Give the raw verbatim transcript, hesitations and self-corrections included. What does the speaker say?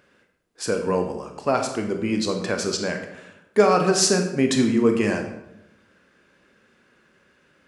said Romola, clasping the beads on Tessa's neck. "God has sent me to you again."